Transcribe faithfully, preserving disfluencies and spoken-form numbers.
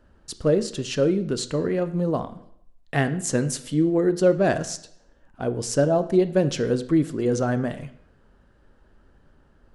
this place to show you the story of Milan, and since few words are best, I will set out the adventure as briefly as I may.